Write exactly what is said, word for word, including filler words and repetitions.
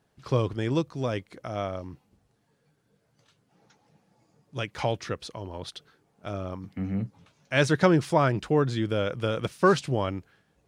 cloak, and they look like um, like caltrips almost. Um, mm-hmm. As they're coming flying towards you, the the the first one